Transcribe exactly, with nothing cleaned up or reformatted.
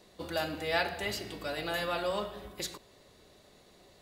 Plantearte si tu cadena de valor es